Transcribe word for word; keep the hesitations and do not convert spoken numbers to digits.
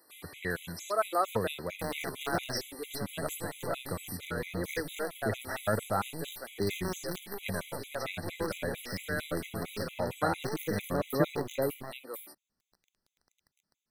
What I love about it when you have something that's going to be very hard about is, you know, all that.